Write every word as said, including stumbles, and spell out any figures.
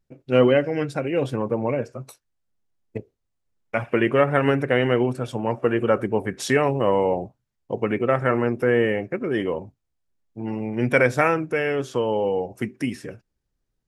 Le voy a comenzar yo, si no te molesta. Las películas realmente que a mí me gustan son más películas tipo ficción o, o películas realmente, ¿qué te digo? Mm, interesantes o ficticias.